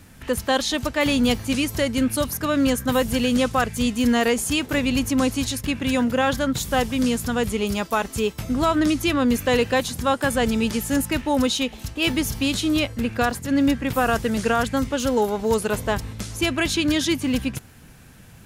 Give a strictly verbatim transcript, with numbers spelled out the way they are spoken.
Это старшее поколение активисты Одинцовского местного отделения партии «Единая Россия» провели тематический прием граждан в штабе местного отделения партии. Главными темами стали качество оказания медицинской помощи и обеспечение лекарственными препаратами граждан пожилого возраста. Все обращения жителей фиксировали.